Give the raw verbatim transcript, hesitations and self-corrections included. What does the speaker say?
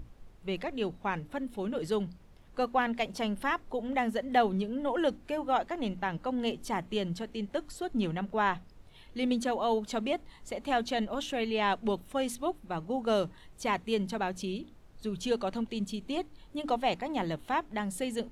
về các điều khoản phân phối nội dung. Cơ quan cạnh tranh Pháp cũng đang dẫn đầu những nỗ lực kêu gọi các nền tảng công nghệ trả tiền cho tin tức suốt nhiều năm qua. Liên minh châu Âu cho biết sẽ theo chân Australia buộc Facebook và Google trả tiền cho báo chí. Dù chưa có thông tin chi tiết, nhưng có vẻ các nhà lập pháp đang xây dựng